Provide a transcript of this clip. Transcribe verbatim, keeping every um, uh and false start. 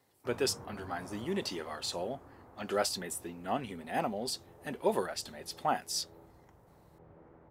But this undermines the unity of our soul, underestimates the non-human animals, and overestimates plants.